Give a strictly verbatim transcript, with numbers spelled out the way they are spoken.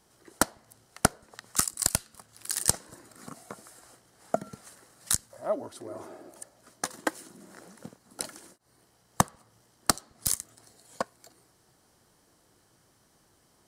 That works well.